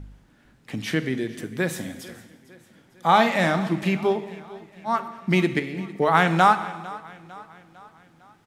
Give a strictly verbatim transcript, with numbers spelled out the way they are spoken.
contributed to this answer. I am who people want me to be, or I am not